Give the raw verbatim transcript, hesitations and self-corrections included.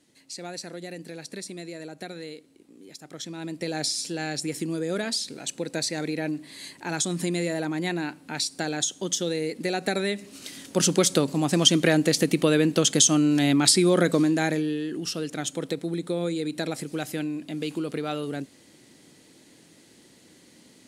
Se va a desarrollar entre las tres y media de la tarde y hasta aproximadamente las, las diecinueve horas. Las puertas se abrirán a las once y media de la mañana hasta las ocho de, de la tarde. Por supuesto, como hacemos siempre ante este tipo de eventos que son eh, masivos, recomendar el uso del transporte público y evitar la circulación en vehículo privado durante